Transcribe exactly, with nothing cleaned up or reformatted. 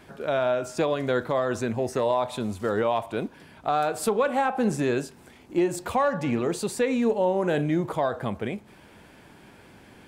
uh, selling their cars in wholesale auctions very often. Uh, so what happens is, is car dealers, so say you own a new car company,